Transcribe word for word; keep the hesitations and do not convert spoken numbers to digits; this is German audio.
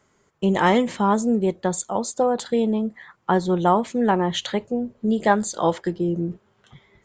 In allen Phasen wird das Ausdauertraining, also Laufen langer Strecken, nie ganz aufgegeben.